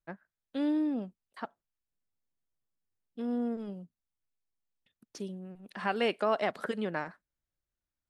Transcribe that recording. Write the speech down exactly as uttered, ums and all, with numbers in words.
นะอืมทำอืมจริงฮาร์ทเรทก็แอบขึ้นอยู่นะ